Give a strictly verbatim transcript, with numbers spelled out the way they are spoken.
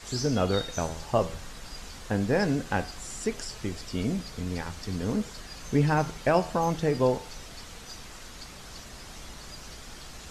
is another L hub. And then at six fifteen in the afternoon, we have L roundtable